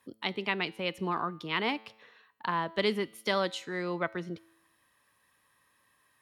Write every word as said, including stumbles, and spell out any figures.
I think I might say it's more organic, uh, but is it still a true representation